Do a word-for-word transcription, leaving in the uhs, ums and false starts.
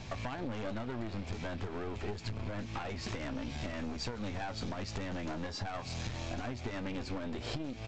Finally, another reason to vent a roof is to prevent ice damming, and we certainly have some ice damming on this house. And ice damming is when the heat